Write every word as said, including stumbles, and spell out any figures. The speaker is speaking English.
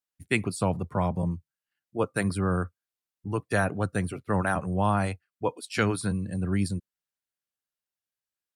you think would solve the problem, what things were looked at, what things were thrown out and why, what was chosen and the reason.